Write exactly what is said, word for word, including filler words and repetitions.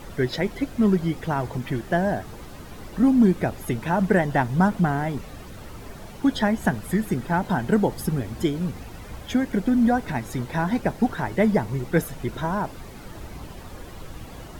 โดยใช้เทคโนโลยีคลาวด์คอมพิวเตอร์ร่วมมือกับสินค้าแบรนด์ดังมากมายผู้ใช้สั่งซื้อสินค้าผ่านระบบเสมือนจริงช่วยกระตุ้นยอดขายสินค้าให้กับผู้ขายได้อย่างมีประสิทธิภาพ